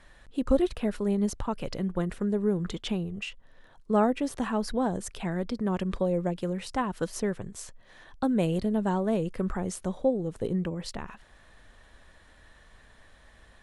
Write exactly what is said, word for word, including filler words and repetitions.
He put it carefully in his pocket and went from the room to change. Large as the house was, Kara did not employ a regular staff of servants. A maid and a valet comprised the whole of the indoor staff.